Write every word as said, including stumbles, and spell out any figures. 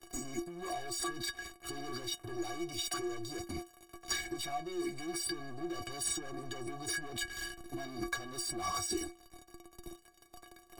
E U-Austritt regelrecht beleidigt reagierten. Ich habe jüngst in Budapest zu einem Interview geführt. Man kann es nachsehen.